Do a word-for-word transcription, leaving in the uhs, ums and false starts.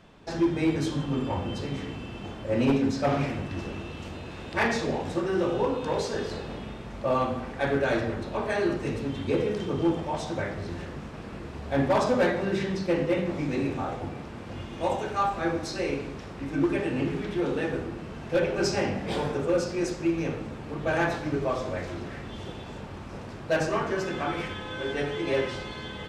has to be paid a suitable compensation, an agent's commission, and so on. So there's a whole process, um, advertisements, all kinds of things which get into the whole cost of acquisition. And cost of acquisitions can tend to be very high. Off the cuff, I would say, if you look at an individual level, thirty percent of the first year's premium would perhaps be the cost of acquisition. That's not just the commission, but everything else.